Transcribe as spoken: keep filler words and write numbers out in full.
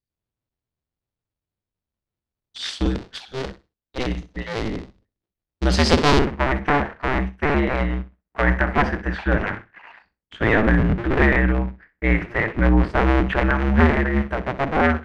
Sí, sí. Este, no sé si con, con esta, con este, con esta frase te suena. Soy aventurero, este, me gustan mucho las mujeres, ta, ta, ta, ta.